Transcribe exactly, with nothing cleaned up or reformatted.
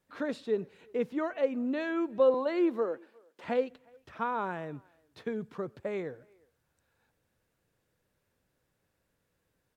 Christian, if you're a new believer, take time to prepare.